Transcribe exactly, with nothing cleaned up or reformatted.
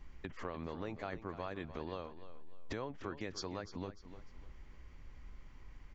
it from the link I provided below. Don't forget select look.